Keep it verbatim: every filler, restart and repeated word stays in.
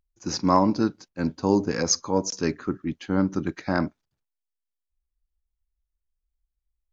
dismounted and told the escorts they could return to the camp.